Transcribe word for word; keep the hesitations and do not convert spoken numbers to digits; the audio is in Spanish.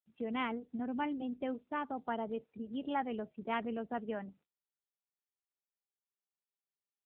Funcional normalmente usado para describir la velocidad de los aviones.